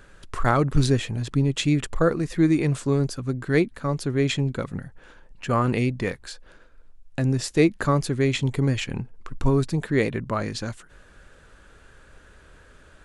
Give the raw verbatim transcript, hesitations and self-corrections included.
proud position has been achieved partly through the influence of a great conservation governor, John A. Dix, and the State Conservation Commission, proposed and created by his effort.